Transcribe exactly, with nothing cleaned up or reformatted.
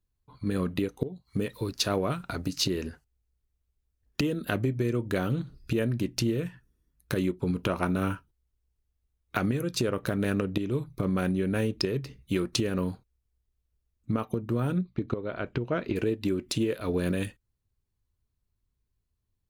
me odiko me o cawa abicel. Tin abibedo gang pien gitye ka yubo mutokana. Amito cito ka neno dilo pa Man United i otieno. Mako dwan pi gogo atuka i redio tye awene.